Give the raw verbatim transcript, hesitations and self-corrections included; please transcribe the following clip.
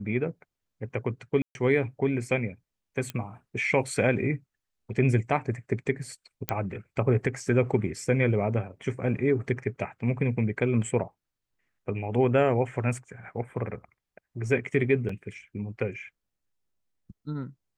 بايدك. انت كنت كل شويه كل ثانيه تسمع الشخص قال ايه، وتنزل تحت تكتب تكست وتعدل، تاخد التكست ده كوبي، الثانيه اللي بعدها تشوف قال ايه وتكتب تحت، ممكن يكون بيتكلم بسرعه. فالموضوع ده وفر ناس كتير، وفر اجزاء كتير جدا في الش- في المونتاج. امم